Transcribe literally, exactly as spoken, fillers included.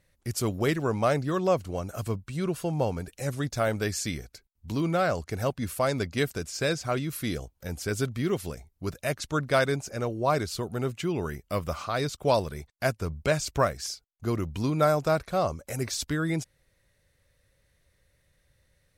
It's a way to remind your loved one of a beautiful moment every time they see it. Blue Nile can help you find the gift that says how you feel and says it beautifully, with expert guidance and a wide assortment of jewelry of the highest quality at the best price. Go to blue nile dot com and experience